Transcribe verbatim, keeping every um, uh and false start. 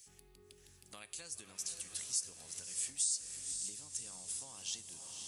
Dans la classe de l'Institut Trice Laurence Dreyfus, les vingt et un enfants âgés de